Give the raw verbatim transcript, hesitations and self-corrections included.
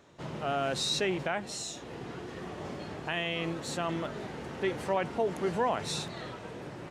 uh, sea bass and some deep fried pork with rice.